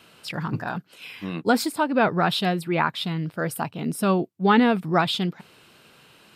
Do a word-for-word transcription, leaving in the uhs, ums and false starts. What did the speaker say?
Mister Hunka. Mm. Let's just talk about Russia's reaction for a second. So one of Russian